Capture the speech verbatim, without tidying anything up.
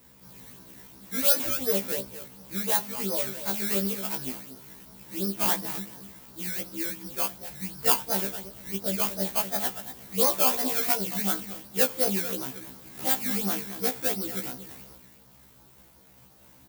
bi loolu yëpp weesoo ñu jàpp ci loolu xam ne loolu yëpp am na ñun Fada ñu nekk ñu dox di doxale di ko doxale parce que nag boo toog dañu ko xam du man lépp tegul ci man jàpp du man lépp tegul ci man